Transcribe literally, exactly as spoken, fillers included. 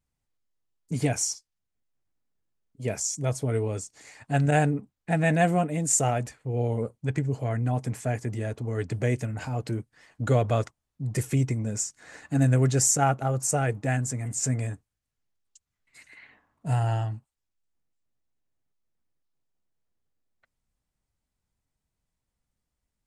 Yes, yes, that's what it was. And then and then everyone inside, or the people who are not infected yet, were debating on how to go about defeating this. And then they were just sat outside dancing and singing. Um,